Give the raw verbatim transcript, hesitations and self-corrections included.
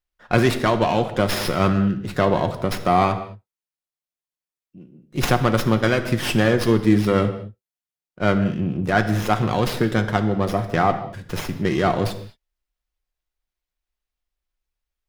Also ich glaube auch, dass ähm, ich glaube auch, dass da, ich sag mal, dass man relativ schnell so diese ähm, ja, diese Sachen ausfiltern kann, wo man sagt, ja, das sieht mir eher aus